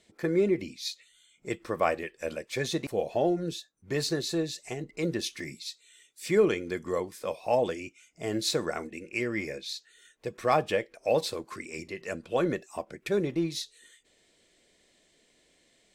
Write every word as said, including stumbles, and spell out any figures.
communities. It provided electricity for homes, businesses, and industries, fueling the growth of Hawley and surrounding areas. The project also created employment opportunities